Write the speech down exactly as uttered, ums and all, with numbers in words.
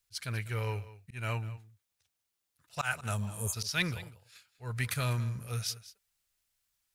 is going to go, you know, platinum with a single or become a